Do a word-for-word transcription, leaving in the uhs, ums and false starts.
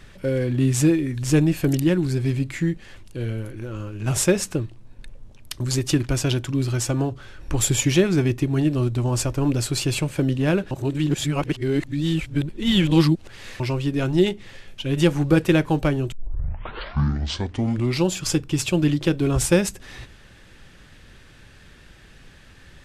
euh, les, les années familiales où vous avez vécu euh, l'inceste. Vous étiez de passage à Toulouse récemment pour ce sujet, vous avez témoigné dans, devant un certain nombre d'associations familiales. En janvier dernier, j'allais dire vous battez la campagne en tout cas. Un certain nombre de gens sur cette question délicate de l'inceste.